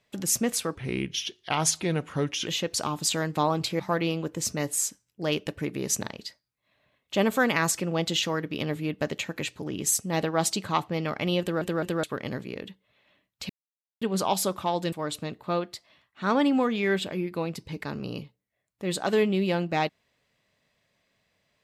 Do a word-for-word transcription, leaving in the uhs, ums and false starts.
The Smiths were paged. Askin approached a ship's officer and volunteered partying with the Smiths late the previous night. Jennifer and Askin went ashore to be interviewed by the Turkish police. Neither Rusty Kaufman nor any of the others were interviewed. It was also called enforcement, quote, "How many more years are you going to pick on me? There's other new young bad..."